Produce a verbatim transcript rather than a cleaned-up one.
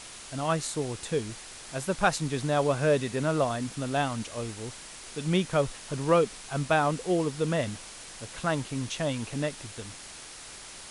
and I saw too, as the passengers now were herded in a line from the lounge oval, that Miko had roped and bound all of the men. A clanking chain connected them.